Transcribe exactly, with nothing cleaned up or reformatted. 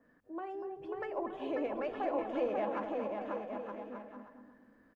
ไม่ พี่ไม่โอเค ไม่ค่อยโอเคอะค่ะ